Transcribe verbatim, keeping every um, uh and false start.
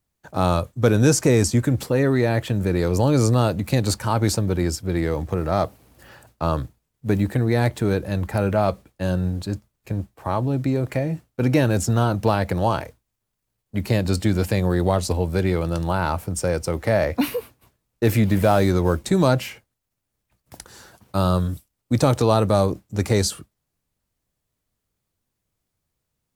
Uh, but in this case, you can play a reaction video as long as it's not, you can't just copy somebody's video and put it up. Um, but you can react to it and cut it up and it can probably be okay. But again, it's not black and white. You can't just do the thing where you watch the whole video and then laugh and say it's okay. If you devalue the work too much. Um, we talked a lot about the case